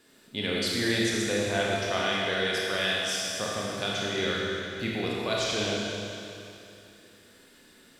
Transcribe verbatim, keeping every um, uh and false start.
you know, experiences they've had with trying various brands fro from the country or people with question